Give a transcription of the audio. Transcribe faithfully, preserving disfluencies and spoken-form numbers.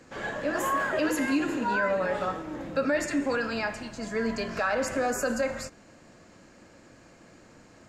It was, it was a beautiful year all over, but most importantly, our teachers really did guide us through our subjects.